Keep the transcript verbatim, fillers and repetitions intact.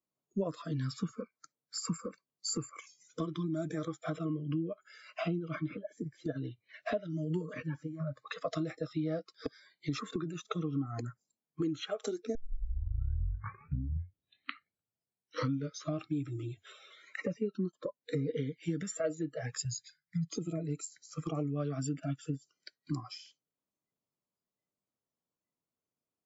واضحة إنها صفر صفر صفر. برضو ما بيعرف بهذا الموضوع حين راح نحل أسئلة كثير عليه. هذا الموضوع إحداثيات وكيف أطلع إحداثيات يعني شفتوا قديش تكرر معنا من شابتر اثنين هلا صار مية بالمية. إحداثيات النقطة هي بس على الزد أكسس، صفر على الإكس صفر على الواي وعلى الزد أكسس اثناشر.